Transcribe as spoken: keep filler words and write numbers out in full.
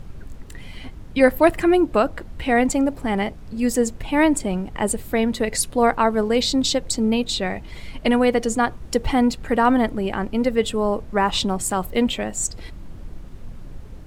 Your forthcoming book, Parenting the Planet, uses parenting as a frame to explore our relationship to nature in a way that does not depend predominantly on individual, rational self-interest,